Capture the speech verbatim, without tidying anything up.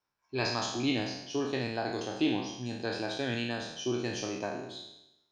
Las masculinas surgen en largos racimos, mientras las femeninas surgen solitarias.